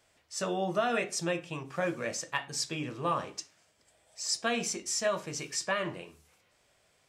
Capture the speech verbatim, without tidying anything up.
So although it's making progress at the speed of light, space itself is expanding.